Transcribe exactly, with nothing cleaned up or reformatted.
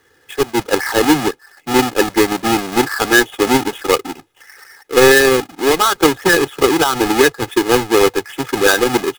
التشدد الحالية من الجانبين من حماس ومن إسرائيل. آه ومع توسيع إسرائيل عملياتها في غزة وتكثيف الإعلام الإسرائيلي